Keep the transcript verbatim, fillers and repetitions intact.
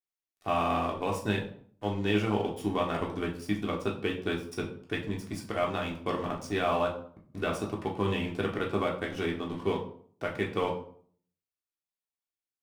A vlastne on nie, že ho odsúva na rok dvetisícdvadsaťpäť, to je technicky správna informácia, ale dá sa to pokojne interpretovať, takže jednoducho takéto